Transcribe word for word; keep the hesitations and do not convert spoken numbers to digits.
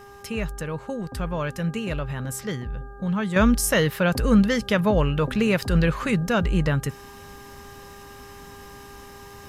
Kriminaliteter och hot har varit en del av hennes liv. Hon har gömt sig för att undvika våld och levt under skyddad identitet.